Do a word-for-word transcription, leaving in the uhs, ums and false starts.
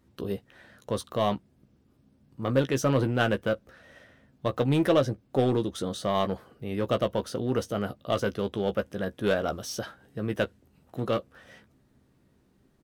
juttuihin, koska mä melkein sanoisin näin, että vaikka minkälaisen koulutuksen on saanut, niin joka tapauksessa uudestaan ne asiat joutuu opettelemaan työelämässä. Ja mitä, kuinka